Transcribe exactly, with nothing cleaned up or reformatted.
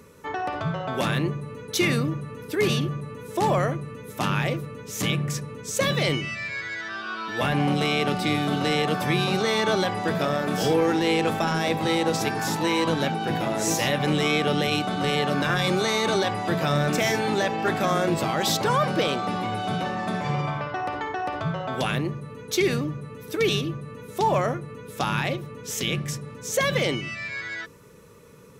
One, two, three, four, five, six, seven. One little, two little, three little leprechauns. Four little, five little, six little leprechauns. Seven little, eight little, nine little leprechauns. Ten leprechauns are stomping. One, two, three, four, five, six, seven.